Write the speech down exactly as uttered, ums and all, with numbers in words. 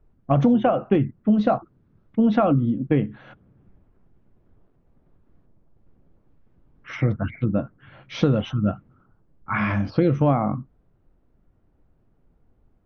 啊，忠孝对忠孝，忠孝礼对，是的，是的，是的，是的，哎，所以说啊。